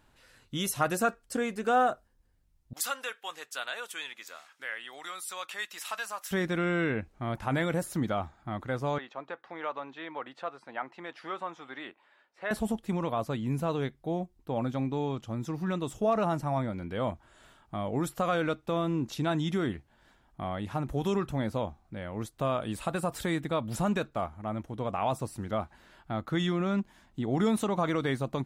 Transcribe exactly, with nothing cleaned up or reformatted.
이 사 대 사 트레이드가 무산될 뻔했잖아요, 조현일 기자. 네, 이 오리온스와 케이티 사 대 사 트레이드를 어, 단행을 했습니다. 어, 그래서 이 전태풍이라든지 뭐 리차드슨 양 팀의 주요 선수들이 새 소속팀으로 가서 인사도 했고 또 어느 정도 전술 훈련도 소화를 한 상황이었는데요. 어, 올스타가 열렸던 지난 일요일 어, 이 한 보도를 통해서 네, 올스타 이 사 대 사 트레이드가 무산됐다라는 보도가 나왔었습니다. 어, 그 이유는 이 오리온스로 가기로 돼 있었던